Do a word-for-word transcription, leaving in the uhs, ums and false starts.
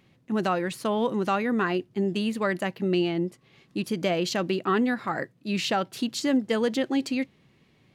and with all your soul and with all your might, and these words I command you today shall be on your heart. You shall teach them diligently to your